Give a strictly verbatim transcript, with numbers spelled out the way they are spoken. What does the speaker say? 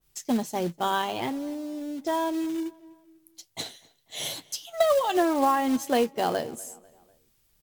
Just gonna say bye, and um, do you know what an Orion slave girl is?